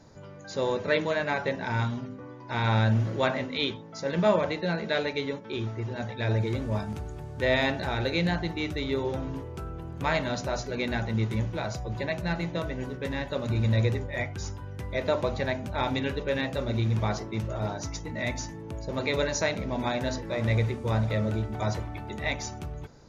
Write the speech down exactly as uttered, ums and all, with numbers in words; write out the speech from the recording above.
So, try muna natin ang uh, one and eight. So, halimbawa, dito natin ilalagay yung eight. Dito natin ilalagay yung one. Then, uh, lagay natin dito yung minus, tapos lagay natin dito yung plus. Pag connect natin ito, minultiply na ito, magiging negative x. Ito, pag uh, minultiply na ito, magiging positive uh, sixteen x. So, mag-iba ng sign, ima-minus, ito ay negative one, kaya magiging positive fifteen x.